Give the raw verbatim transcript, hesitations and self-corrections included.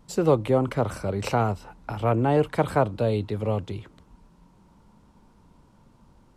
Swyddogion carchar i lladd a rhannau'r carchardai i difrodi.